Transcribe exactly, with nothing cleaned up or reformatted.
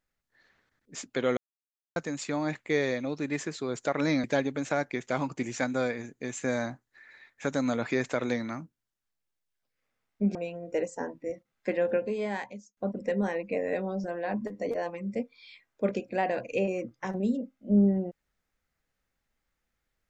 Es- Pero la atención es que no utilice su Starlink y tal. Yo pensaba que estaban utilizando e- esa, esa tecnología de Starlink, ¿no? Bien interesante, pero creo que ya es otro tema del que debemos hablar detalladamente, porque claro, eh, a mí mm,